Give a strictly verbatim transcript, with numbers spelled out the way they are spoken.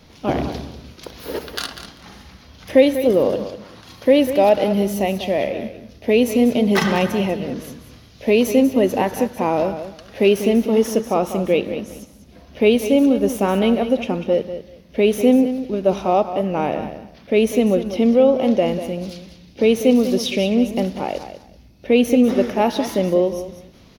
All right. Praise the Lord. Praise God in his sanctuary. Praise him in his mighty heavens. Praise him for his acts of power. Praise him for his surpassing greatness. Praise him with the sounding of the trumpet. Praise him with the harp and lyre. Praise him with timbrel and dancing. Praise him with the strings and pipe. Praise him with the clash of cymbals.